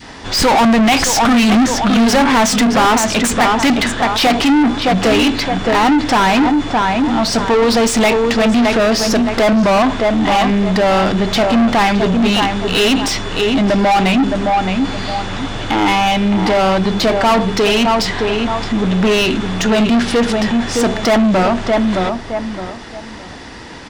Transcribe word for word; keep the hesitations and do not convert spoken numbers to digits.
So on the next screen, user has to pass expected check-in date and time. Now suppose I select twenty-first September and uh, the check-in time would be eight in the morning, and uh, the checkout date would be twenty-fifth September.